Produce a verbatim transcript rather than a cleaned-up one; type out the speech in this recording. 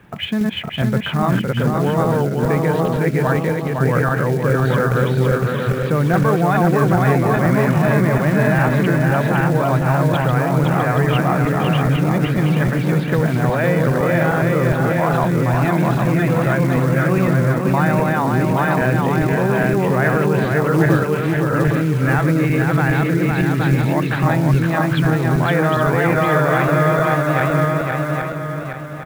and become the world's biggest, biggest, biggest server. So number one, number one, after level one, San Francisco and L A, Miami, driving millions of mile driverless, navigating, navigating, all kinds of LiDAR, radar,